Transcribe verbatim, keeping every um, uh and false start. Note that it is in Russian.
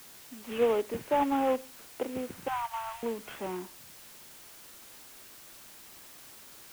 Джой, ты самая при самая лучшая.